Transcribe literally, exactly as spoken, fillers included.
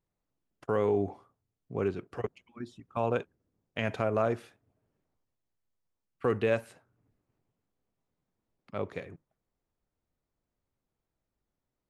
pro, what is it? Pro-choice, you call it? Anti-life? Pro-death? Okay.